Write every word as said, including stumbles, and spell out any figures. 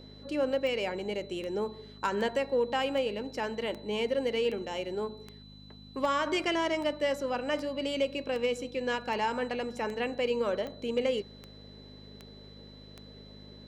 നൂറ്റിയൊന്ന് പേരെ അണിനിരത്തിയിരുന്നു. അന്നത്തെ കൂട്ടായ്മയിലും ചന്ദ്രൻ നേതൃനിരയിലുണ്ടായിരുന്നു. വാദ്യകലാരംഗത്ത് സുവർണ ജൂബിലിയിലേക്ക് പ്രവേശിക്കുന്ന കലാമണ്ഡലം ചന്ദ്രൻ പെരിങ്ങോട് തിമിലയിൽ